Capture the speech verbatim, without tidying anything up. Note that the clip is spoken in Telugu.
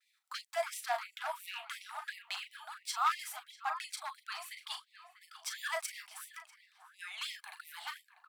కొత్త రెస్టారెంట్లో వెయిటర్లు నా టేబుల్ను చాలాసేపు పట్టించుకోకపోయేసరికి నాకు చాలా చిరాకేసింది. మళ్ళీ అక్కడికి వెళ్ళి